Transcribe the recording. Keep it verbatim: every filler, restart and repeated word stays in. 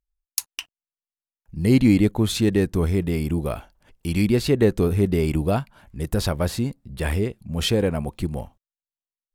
Nĩ irio irĩkũ ciendetwo hĩndĩ ya iruga? Irio iria ciendetwo hĩndĩ ya iruga nĩ ta cabaci, njahĩ, mũcere na mũkimo.